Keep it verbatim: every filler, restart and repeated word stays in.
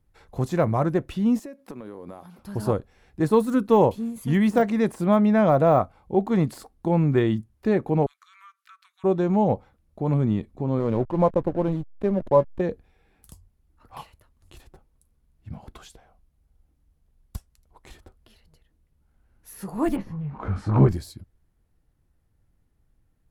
こちらまるでピンセットのような細いで、そうすると指先でつまみながら奥に突っ込んでいって、この奥まったところでもこのふうにこのように奥まったところに行ってもこうやってあ切れた。今落としたよ。切れた。切れてる。すごいですね。すごいですよ。